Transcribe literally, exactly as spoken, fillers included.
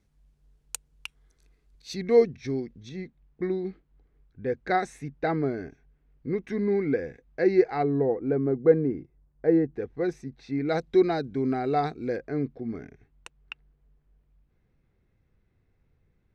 Tsi ɖo dzo dzikplu ɖeka si tame nutunu le eye alɔ le megbe nɛ eye teƒe si tsi la tona dona la le eŋkume.